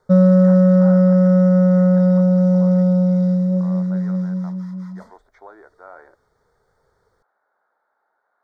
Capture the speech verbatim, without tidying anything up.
Наверное, там я просто человек, да.